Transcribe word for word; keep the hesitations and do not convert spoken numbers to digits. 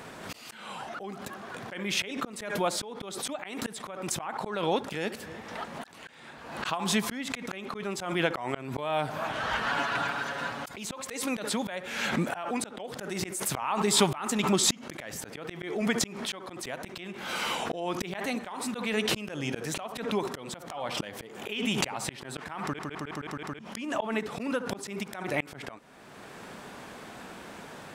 Und beim Michel-Konzert war es so, du hast zu Eintrittskarten zwei Cola Rot gekriegt, haben sie viel Getränk geholt und sind wieder gegangen. War ich sage es deswegen dazu, weil äh, unsere Tochter, die ist jetzt zwei und ist so wahnsinnig musikbegeistert. Ja, die will unbedingt schon Konzerte gehen und die hört den ganzen Tag ihre Kinderlieder. Das läuft ja durch bei uns auf Dauerschleife. Eh die klassischen, also kein blöd, blöd, blöd, blöd, blöd. Bin aber nicht hundertprozentig damit einverstanden.